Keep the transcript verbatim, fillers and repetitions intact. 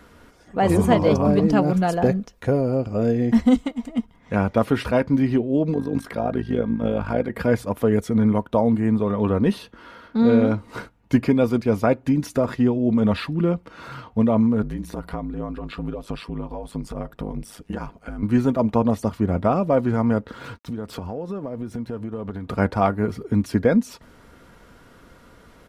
Weil es oh, ist halt echt ein Winterwunderland. Bäckerei. Ja, dafür streiten die hier oben und uns gerade hier im äh, Heidekreis, ob wir jetzt in den Lockdown gehen sollen oder nicht. Mhm. Äh, die Kinder sind ja seit Dienstag hier oben in der Schule und am äh, Dienstag kam Leon John schon wieder aus der Schule raus und sagte uns, ja, äh, wir sind am Donnerstag wieder da, weil wir haben ja wieder zu Hause, weil wir sind ja wieder über den drei Tage Inzidenz.